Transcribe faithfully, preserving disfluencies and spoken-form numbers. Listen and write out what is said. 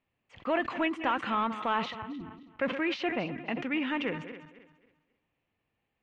Go to quince dot com slash for free shipping and three hundred